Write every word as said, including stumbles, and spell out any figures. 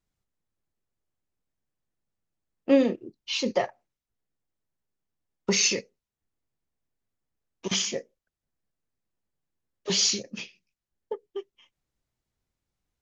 嗯，是的，不是，不是，不是，